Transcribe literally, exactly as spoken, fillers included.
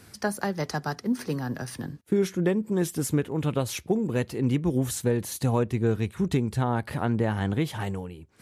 das Allwetterbad in Flingern öffnen. Für Studenten ist es mitunter das Sprungbrett in die Berufswelt, der heutige Recruiting-Tag an der Heinrich-Heine-Uni.